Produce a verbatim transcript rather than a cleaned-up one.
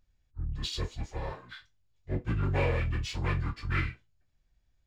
de cephalophage. Open your mind and surrender to me.